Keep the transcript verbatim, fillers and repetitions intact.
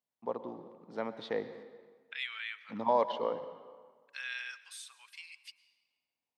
برضو زي ما انت شايف. ايوه ايوه فاهم. انهار شويه. آه بص هو في في